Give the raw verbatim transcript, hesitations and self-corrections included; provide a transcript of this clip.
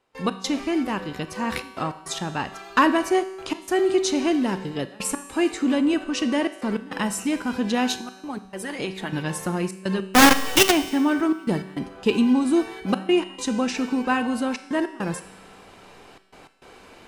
با چهل دقیقه تأخیر آغاز شود. البته کسانی که چهل دقیقه در صف‌های طولانی پشت در سالن اصلی کاخ جشنواره منتظر اکران قصه ها ایستاده بودند، این احتمال رو میدادند که این موضوع برای هرچه با شکوه برگزار شدن مراسم